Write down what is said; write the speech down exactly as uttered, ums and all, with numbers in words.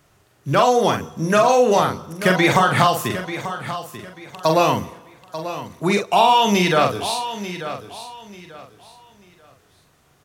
No one, no one can be heart healthy alone. Alone. We all need others.